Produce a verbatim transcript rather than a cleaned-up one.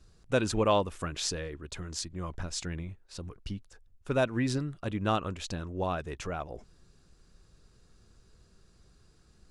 "That is what all the French say," returned Signor Pastrini, somewhat piqued. "For that reason, I do not understand why they travel."